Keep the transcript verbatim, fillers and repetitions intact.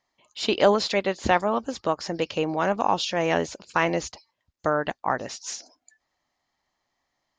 She illustrated several of his books and became one of Australia's finest bird artists.